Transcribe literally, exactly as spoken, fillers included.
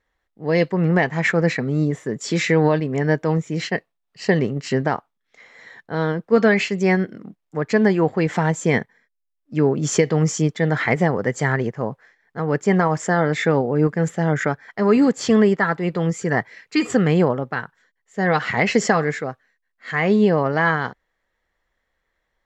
我也不明白他说的什么意思，其实我里面的东西圣圣灵知道。嗯、呃，过段时间我真的又会发现有一些东西真的还在我的家里头。那我见到我塞尔的时候，我又跟塞尔说，哎，我又清了一大堆东西了，这次没有了吧？塞尔还是笑着说，还有啦。